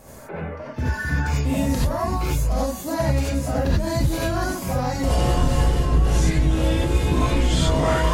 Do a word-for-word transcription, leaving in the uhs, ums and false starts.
These walls of flames are good to fight.